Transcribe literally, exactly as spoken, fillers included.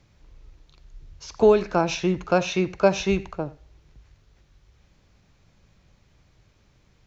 сколько ошибка ошибка ошибка